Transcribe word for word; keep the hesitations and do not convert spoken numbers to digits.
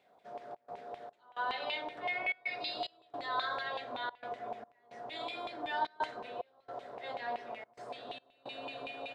I am thirty-nine, my room has been revealed, and I can't see